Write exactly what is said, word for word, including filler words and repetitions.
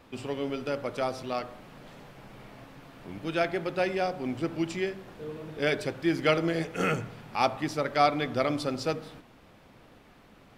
दूसरों को मिलता है पचास लाख, उनको जाके बताइए, आप उनसे पूछिए। छत्तीसगढ़ में आपकी सरकार ने एक धर्म संसद